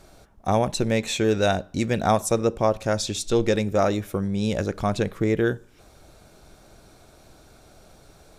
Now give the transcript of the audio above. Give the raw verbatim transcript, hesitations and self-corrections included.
I want to make sure that even outside of the podcast, you're still getting value from me as a content creator.